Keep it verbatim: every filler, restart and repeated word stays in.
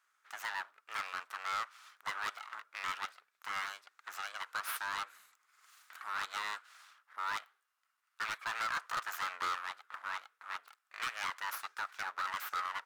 közelebb nem mentem el, de hogy, mert hogy te ez annyira passzol, hogy, hogy amikor már ott volt az ember, hogy, hogy, hogy meglátás, hogy Tokióban lesz valami